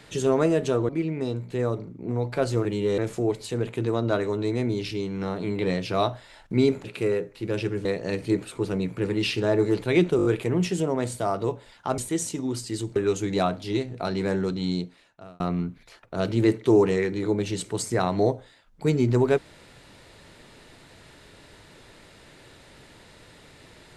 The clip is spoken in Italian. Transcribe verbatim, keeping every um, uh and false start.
Ci sono mai viaggiato, probabilmente ho un'occasione di dire forse perché devo andare con dei miei amici in, in Grecia. Mi, perché ti piace, prefer- eh, ti- scusami, preferisci l'aereo che il traghetto perché non ci sono mai stato, ha gli stessi gusti su quello sui viaggi, a livello di, ehm, eh, di vettore, di come ci spostiamo, quindi devo capire